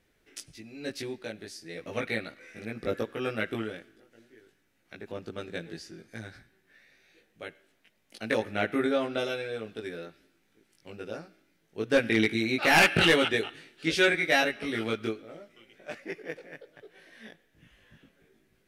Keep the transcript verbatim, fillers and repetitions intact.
చిన్న చివుకు కనిపిస్తుంది ఎవరికైనా, ఎందుకంటే ప్రతి ఒక్కళ్ళు నటులే అంటే కొంతమందికి అనిపిస్తుంది. బట్ అంటే ఒక నటుడిగా ఉండాలని ఉంటుంది కదా, ఉండదా? వద్దండి వీళ్ళకి ఈ క్యారెక్టర్లు ఇవ్వద్దు, కిషోర్కి క్యారెక్టర్లు ఇవ్వద్దు.